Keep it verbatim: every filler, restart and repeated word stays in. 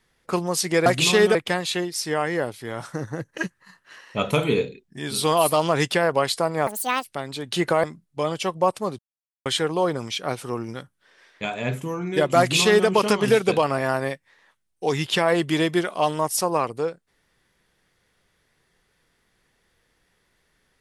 Kılması gereken şey Normal. gereken şey siyahi harf ya. Ya tabii Sonra adamlar hikaye baştan yazmış. Bence ki bana çok batmadı. Başarılı oynamış Elf rolünü. ya Elf rolünü Ya belki düzgün şeyde oynamış ama batabilirdi işte bana yani. O hikayeyi birebir anlatsalardı